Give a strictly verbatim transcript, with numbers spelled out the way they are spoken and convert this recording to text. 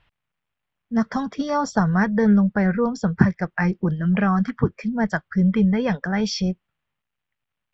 นักท่องเที่ยวสามารถเดินลงไปร่วมสัมผัสกับไออุ่นน้ำร้อนที่ผุดขึ้นมาจากพื้นดินได้อย่างใกล้ชิด